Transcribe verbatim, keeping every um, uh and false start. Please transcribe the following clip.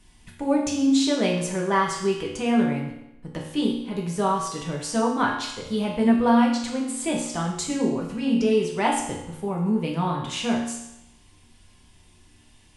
Fourteen shillings her last week at tailoring, but the feat had exhausted her so much that he had been obliged to insist on two or three days' respite before moving on to shirts.